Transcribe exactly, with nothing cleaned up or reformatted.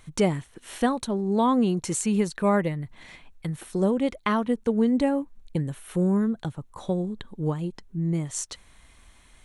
Death felt a longing to see his garden, and floated out at the window in the form of a cold white mist.